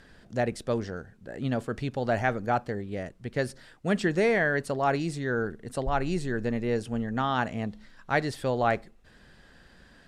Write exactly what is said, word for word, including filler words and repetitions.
that exposure, you know, for people that haven't got there yet. Because once you're there, it's a lot easier. It's a lot easier than it is when you're not. And I just feel like